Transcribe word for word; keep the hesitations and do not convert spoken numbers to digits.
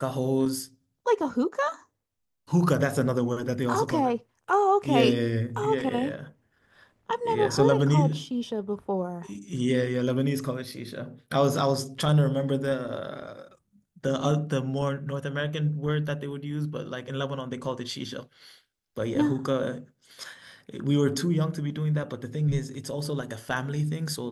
Cajos. Like a hookah? Hookah, that's another word that they also call it. Okay. Oh, Yeah, okay. yeah, Oh, yeah, yeah, okay. yeah. I've never Yeah, so heard it called Lebanese, shisha before. yeah, yeah, Lebanese call it shisha. I was I was trying to remember the the uh, the more North American word that they would use, but like in Lebanon they called it shisha. But yeah, No. hookah, we were too young to be doing that. But the thing is, it's also like a family thing. So